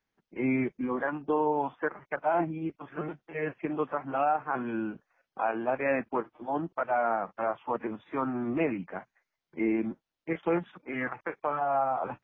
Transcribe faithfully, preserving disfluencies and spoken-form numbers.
eh, logrando ser rescatadas y posiblemente siendo trasladadas al, al área de Puerto Montt para, para su atención médica. Eh, eso es eh, respecto a, a las